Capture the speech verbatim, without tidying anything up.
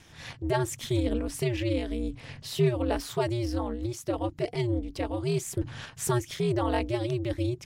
d'inscrire l'O C G R I sur la soi-disant liste européenne du terrorisme s'inscrit dans la guerre hybride